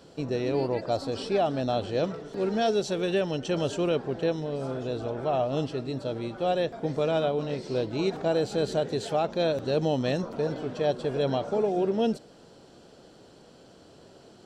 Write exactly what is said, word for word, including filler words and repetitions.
de euro ca să și amenajăm. Urmează să vedem în ce măsură putem rezolva în ședința viitoare cumpărarea unei clădiri care să satisfacă de moment pentru ceea ce vrem acolo, urmând